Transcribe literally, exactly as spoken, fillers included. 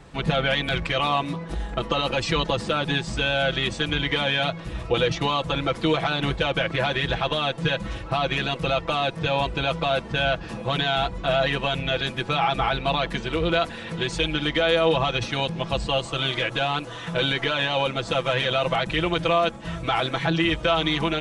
متابعينا الكرام، انطلق الشوط السادس لسن القاية والأشواط المفتوحة. نتابع في هذه اللحظات هذه الانطلاقات وانطلاقات هنا أيضا الاندفاع مع المراكز الأولى لسن القاية، وهذا الشوط مخصص للقعدان القاية والمسافة هي الأربعة كيلومترات مع المحلي الثاني هنا